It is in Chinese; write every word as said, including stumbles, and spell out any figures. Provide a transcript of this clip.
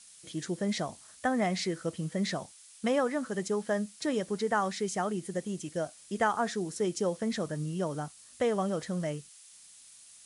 提出分手，当然是和平分手，没有任何的纠纷。这也不知道是小李子的第几个一到二十五岁就分手的女友了，被网友称为